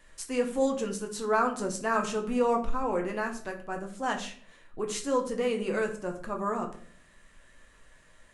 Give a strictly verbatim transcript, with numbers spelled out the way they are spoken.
The effulgence that surrounds us now shall be o'erpowered in aspect by the flesh, which still today the earth doth cover up.